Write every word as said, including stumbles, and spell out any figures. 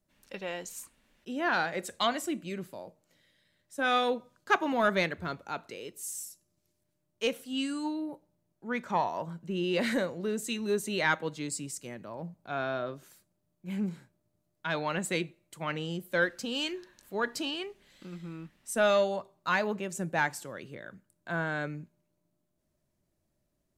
It is. Yeah, it's honestly beautiful. So, a couple more Vanderpump updates. If you recall the Lucy Lucy Apple Juicy scandal of, I want to say twenty thirteen, fourteen. Mm-hmm. So, I will give some backstory here. Um,